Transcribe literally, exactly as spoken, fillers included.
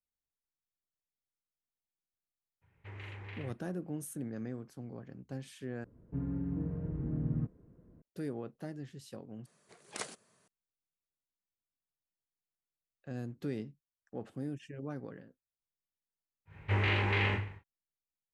我待的公司里面没有中国人，但是对我待的是小公司。嗯，对，我朋友是外国人。